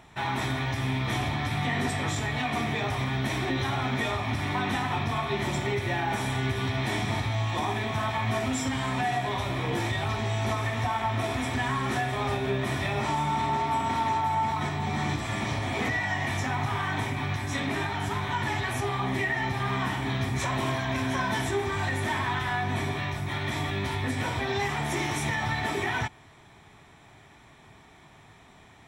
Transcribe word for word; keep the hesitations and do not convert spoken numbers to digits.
Que nuestro sueño rompió, la rompió, hablaba amor y justicia. Comentábamos nuestra revolución, comentábamos nuestra revolución. Y el chaval siempre a la sombra de la sociedad, somos la causa de su malestar. Nuestra pelea sin sistema nunca.